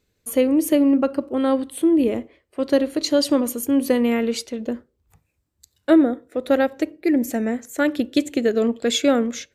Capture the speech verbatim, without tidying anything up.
Sevimli sevimli bakıp onu avutsun diye fotoğrafı çalışma masasının üzerine yerleştirdi. Ama fotoğraftaki gülümseme sanki gitgide donuklaşıyormuş,